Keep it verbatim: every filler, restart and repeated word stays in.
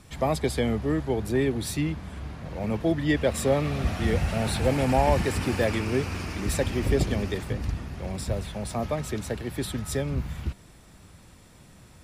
Je pense que c'est un peu pour dire aussi, on n'a pas oublié personne, puis on se remémore qu'est-ce qui est arrivé et les sacrifices qui ont été faits. On, on s'entend que c'est le sacrifice ultime.